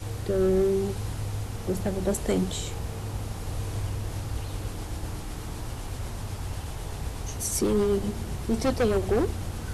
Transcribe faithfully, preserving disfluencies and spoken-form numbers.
Então eu gostava bastante. Sim. E tu tem algum?